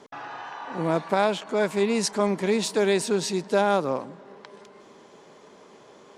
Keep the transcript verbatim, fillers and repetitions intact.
Uma Páscoa feliz com Cristo ressuscitado.